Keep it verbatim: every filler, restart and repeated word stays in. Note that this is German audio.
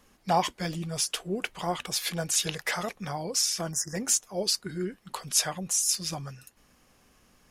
Nach Berliners Tod brach das finanzielle Kartenhaus seines längst ausgehöhlten Konzerns zusammen.